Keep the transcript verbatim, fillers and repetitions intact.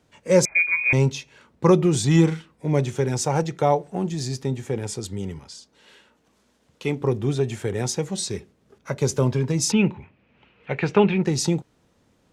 é simplesmente produzir uma diferença radical onde existem diferenças mínimas. Quem produz a diferença é você. A questão trinta e cinco. A questão trinta e cinco